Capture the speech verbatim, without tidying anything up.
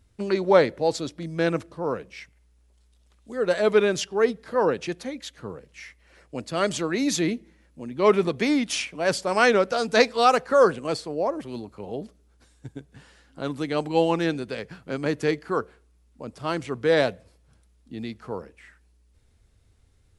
only way. Paul says, be men of courage. We are to evidence great courage. It takes courage. When times are easy, when you go to the beach, last time I know, it doesn't take a lot of courage unless the water's a little cold. I don't think I'm going in today. It may take courage. When times are bad, you need courage.